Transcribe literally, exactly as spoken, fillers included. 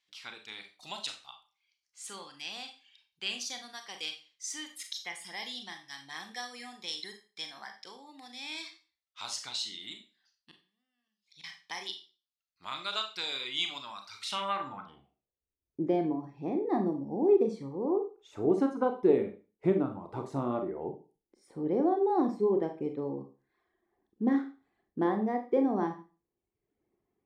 聞かれて困っちゃった。そうね。電車の中でスーツ着たサラリーマンが漫画を読んでいるってのはどうもね。恥ずかしい？うん、やっぱり。漫画だっていいものはたくさんあるのに。でも変なのも多いでしょ？小説だって変なのはたくさんあるよ。それはまあそうだけど、まあ漫画ってのは